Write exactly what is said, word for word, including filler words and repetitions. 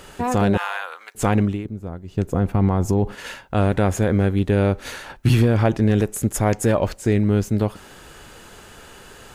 ja, seine, genau. mit seinem Leben, sage ich jetzt einfach mal so, äh, dass er immer wieder, wie wir halt in der letzten Zeit sehr oft sehen müssen, doch